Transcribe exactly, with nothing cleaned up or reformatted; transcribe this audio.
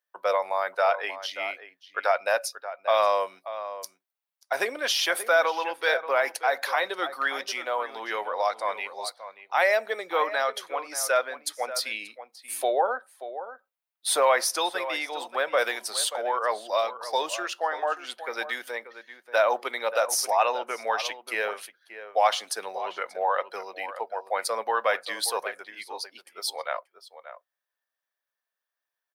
or bet online dot a g or .net. Um, I think I'm going to shift that a little bit, but I, I kind of agree with Gino and Louie over at Locked On Eagles. I am going to go now twenty-seven twenty-four. So I still think the Eagles win, but I think it's a score, a, a closer scoring margin, just because I do think that opening up that slot a little bit more should give Washington a little bit more ability to put more points on the board. But I do still think that the Eagles eke this one out.